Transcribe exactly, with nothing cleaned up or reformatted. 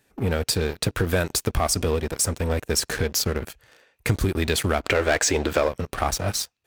you know, to, to prevent the possibility that something like this could sort of completely disrupt our vaccine development process.